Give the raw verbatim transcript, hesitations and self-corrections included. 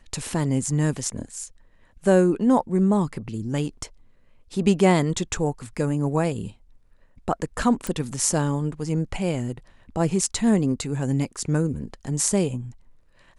to Fanny's nervousness, though not remarkably late. He began to talk of going away, but the comfort of the sound was impaired by his turning to her the next moment and saying,